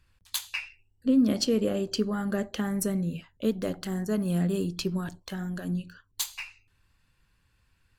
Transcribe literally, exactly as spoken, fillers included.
Linnya ki eryayitibwanga Tanzania? Edda Tanzania yali eyitibwa Tanganyika.